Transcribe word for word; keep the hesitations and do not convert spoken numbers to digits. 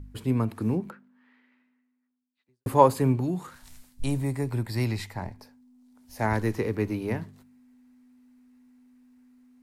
ist niemand genug. Vor aus dem Buch Ewige Glückseligkeit, Saadet Ebediyye.